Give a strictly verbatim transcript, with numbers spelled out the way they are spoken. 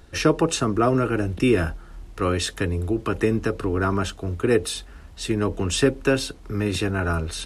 Això pot semblar una garantia, però és que ningú patenta programes concrets, sinó conceptes més generals.